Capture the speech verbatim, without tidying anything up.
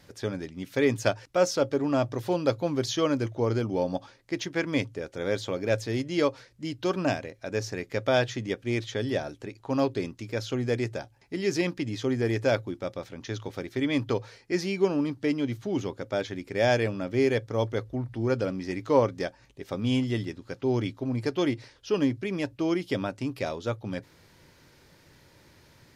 L'azione dell'indifferenza passa per una profonda conversione del cuore dell'uomo che ci permette, attraverso la grazia di Dio, di tornare ad essere capaci di aprirci agli altri con autentica solidarietà. E gli esempi di solidarietà a cui Papa Francesco fa riferimento esigono un impegno diffuso capace di creare una vera e propria cultura della misericordia. Le famiglie, gli educatori, i comunicatori sono i primi attori chiamati in causa come